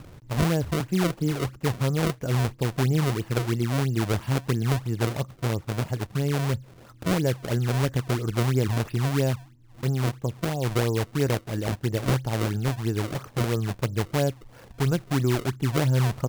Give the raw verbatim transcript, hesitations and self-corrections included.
على خلفية اقتحامات المستوطنين الإسرائيليين لواحات المسجد الأقصى صباح الاثنين، قالت المملكة الأردنية الهاشمية إن تصاعد وتيرة الاعتداءات على المسجد الأقصى والمقدسات تمثل اتجاها